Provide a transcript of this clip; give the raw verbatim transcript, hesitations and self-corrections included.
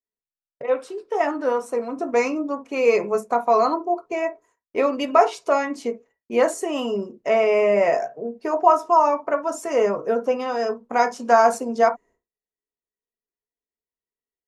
Eu te entendo, eu sei muito bem do que você está falando, porque eu li bastante. E assim, é, o que eu posso falar para você? Eu eu tenho para te dar assim de